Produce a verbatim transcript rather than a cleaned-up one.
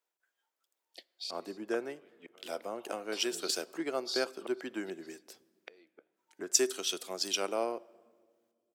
En début d'année, la banque enregistre sa plus grande perte depuis deux mille huit. Le titre se transige alors